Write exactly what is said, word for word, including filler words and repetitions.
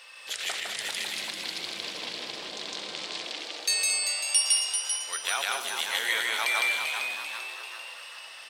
We're down in the area.